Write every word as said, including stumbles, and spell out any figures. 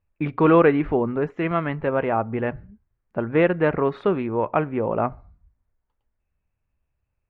Il colore di fondo è estremamente variabile, dal verde al rosso vivo al viola.